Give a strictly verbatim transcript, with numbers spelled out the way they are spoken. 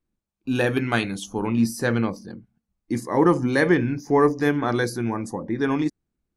eleven minus four, only seven of them. If out of eleven, four of them are less than one hundred forty, then only